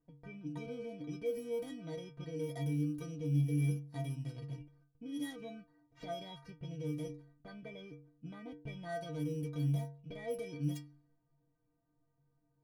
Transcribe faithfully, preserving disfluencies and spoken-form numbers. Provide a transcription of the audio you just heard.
மற்றும் குருவின் உதவியுடன் மறைப்பொருளை அறியும் புனித நிலையை அடைந்தவர்கள். மீராவும் சௌராஷ்டிர புனிதர்கள் தங்களை மணப்பெண்ணாக வரைந்து கொண்ட பிரைடல்